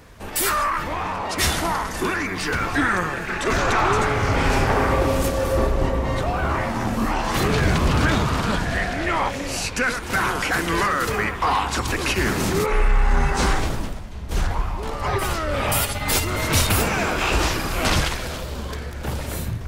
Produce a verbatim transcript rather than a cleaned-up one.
Ranger to die! Step back and learn the art of the kill.